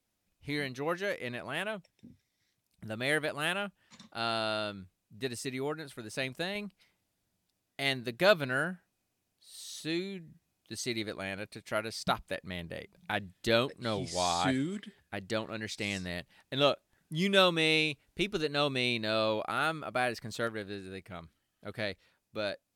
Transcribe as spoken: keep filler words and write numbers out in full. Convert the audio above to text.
here in Georgia, in Atlanta. The mayor of Atlanta um, did a city ordinance for the same thing, and the governor sued the city of Atlanta to try to stop that mandate. I don't know he why. Sued? I don't understand that. And look, you know me. People that know me know I'm about as conservative as they come. Okay, but